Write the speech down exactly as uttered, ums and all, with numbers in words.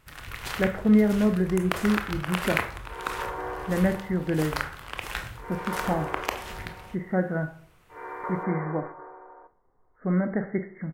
La première noble vérité est Dukkha, la nature de la vie, sa souffrance, ses chagrins et ses joies, son imperfection,